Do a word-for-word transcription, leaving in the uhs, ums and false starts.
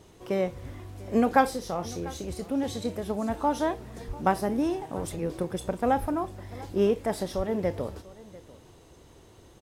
Que no cal ser soci, o sigui, si tu necessites alguna cosa, vas allí, o sigui, truques per telèfon i t'assessoren de tot.